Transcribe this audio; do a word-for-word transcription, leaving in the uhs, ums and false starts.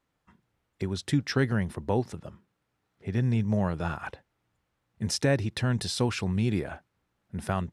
It was too triggering for both of them. He didn't need more of that. Instead, he turned to social media and found